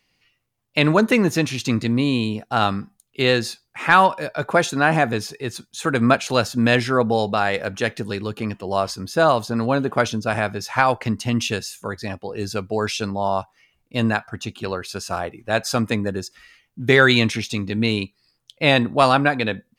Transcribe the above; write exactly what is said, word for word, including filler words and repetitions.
And one thing that's interesting to me um, is how a question I have is it's sort of much less measurable by objectively looking at the laws themselves. And one of the questions I have is how contentious, for example, is abortion law in that particular society? That's something that is very interesting to me. And while I'm not going to